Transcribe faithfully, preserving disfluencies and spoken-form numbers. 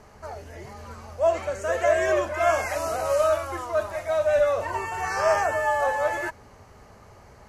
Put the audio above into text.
Ô, Lucas, sai daí, Lucas! Agora o bicho vai pegar, velho!